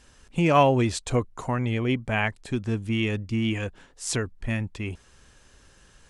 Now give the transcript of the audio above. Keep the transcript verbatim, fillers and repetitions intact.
He always took Cornelie back to the Via dei Serpenti.